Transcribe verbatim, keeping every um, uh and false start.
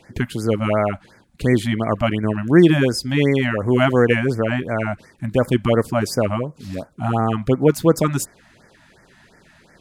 pictures of uh, occasionally our buddy Norman Reedus, me, or whoever it is, right? Uh, and definitely Butterfly Soho. Yeah. Um, but what's what's on this?